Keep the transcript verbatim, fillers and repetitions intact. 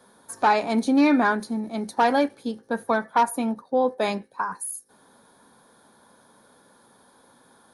by Engineer Mountain and Twilight Peak before crossing Coal Bank Pass.